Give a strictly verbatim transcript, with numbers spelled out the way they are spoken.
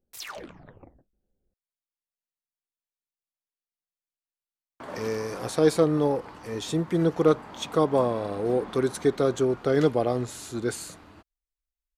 えー、浅井さんの、えー、新品のクラッチカバーを取り付けた状態のバランスです。